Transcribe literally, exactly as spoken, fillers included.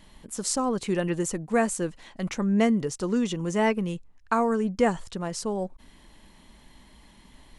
of solitude under this aggressive and tremendous delusion was agony, hourly death to my soul.